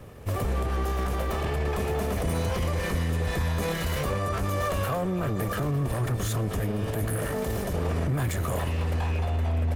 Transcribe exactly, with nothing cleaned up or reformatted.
Come and become part of something bigger, magical.